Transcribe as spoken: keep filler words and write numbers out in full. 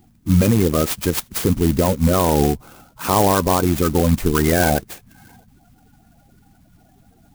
many of us just simply don't know how our bodies are going to react